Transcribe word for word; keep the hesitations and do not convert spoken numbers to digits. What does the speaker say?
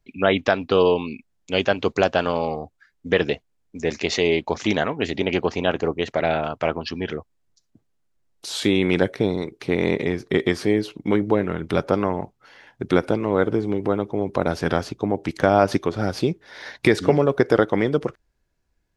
no hay tanto, no hay tanto plátano verde del que se cocina, ¿no? Que se tiene que cocinar, creo que es para, para consumirlo. Sí, mira que, que es- e- ese es muy bueno, el plátano, el plátano verde es muy bueno como para hacer así como picadas y cosas así, que es ¿Mm? como lo que te recomiendo